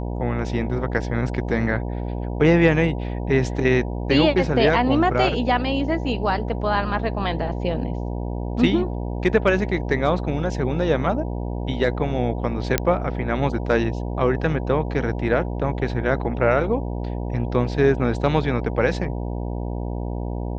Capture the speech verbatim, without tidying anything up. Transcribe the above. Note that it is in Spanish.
como en las siguientes vacaciones que tenga. Oye, Vianey, este, Sí, tengo que salir este, a anímate comprar. y ya me dices, igual te puedo dar más recomendaciones. ¿Sí? Ujú. ¿Qué te parece que tengamos como una segunda llamada? Y ya como cuando sepa, afinamos detalles. Ahorita me tengo que retirar, tengo que salir a comprar algo. Entonces nos estamos viendo, ¿te parece?